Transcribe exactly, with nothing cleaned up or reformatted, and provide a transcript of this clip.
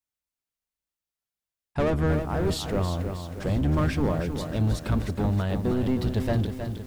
However, I was strong, trained in martial arts, and was comfortable in my ability to defend it.